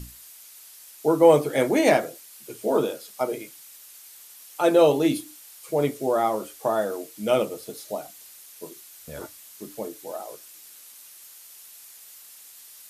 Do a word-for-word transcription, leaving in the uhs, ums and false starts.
we're going through, and we haven't before this. I mean, I know at least twenty-four hours prior, none of us had slept for, yeah. for, for twenty-four hours.